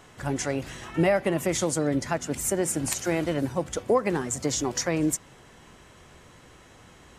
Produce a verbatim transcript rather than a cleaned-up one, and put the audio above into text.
country. American officials are in touch with citizens stranded and hope to organize additional trains.